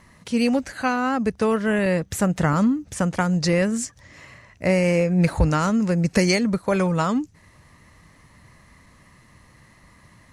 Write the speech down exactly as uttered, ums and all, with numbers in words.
מכירים אותך בתור פסנתרן, פסנתרן ג'אז, מכונן ומטייל בכל העולם.